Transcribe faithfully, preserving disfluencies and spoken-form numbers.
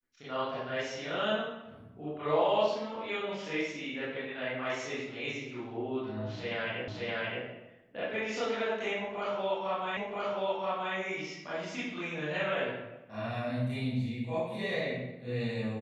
Final terminar esse ano, o próximo, e eu não sei se dependendo aí mais seis meses do outro, não sei ainda, não sei ainda. Depende se eu tiver tempo pra colocar mais, para colocar mais, mais disciplinas, né, velho? Ah, entendi. Qual que é, é,